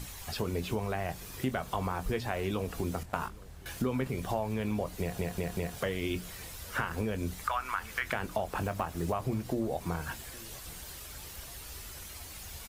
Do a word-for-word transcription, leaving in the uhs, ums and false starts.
ชนในช่วงแรกที่แบบเอามาเพื่อใช้ลงทุนต่างๆรวมไปถึงพอเงินหมดเนี่ยเนี่ยเนี่ยเนี่ยไปหาเงินก้อนใหม่ด้วยการออกพันธบัตรหรือว่าหุ้นกู้ออกมา